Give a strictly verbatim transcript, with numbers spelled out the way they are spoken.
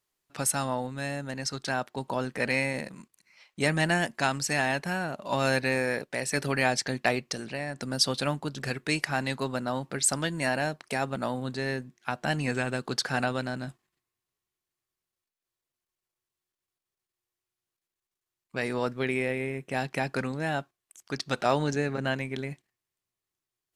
फंसा हुआ हूँ मैं। मैंने सोचा आपको कॉल करें। यार मैं ना काम से आया था और पैसे थोड़े आजकल टाइट चल रहे हैं, तो मैं सोच रहा हूँ कुछ घर पे ही खाने को बनाऊँ, पर समझ नहीं आ रहा अब क्या बनाऊँ। मुझे आता नहीं है ज़्यादा कुछ खाना बनाना। भाई बहुत बढ़िया है ये। क्या क्या करूँ मैं? आप कुछ बताओ मुझे बनाने के लिए।